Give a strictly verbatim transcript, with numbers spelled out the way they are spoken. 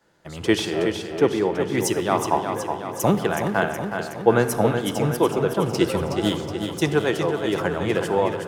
明支持，这比我们预计的要好。总体来看，我们从已经做出的政绩去努力，竞争对手可以很容易地说